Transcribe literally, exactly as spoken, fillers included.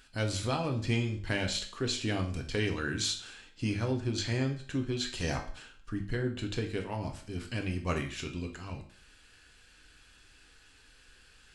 As Valentine passed Christian the tailor's, he held his hand to his cap, prepared to take it off if anybody should look out.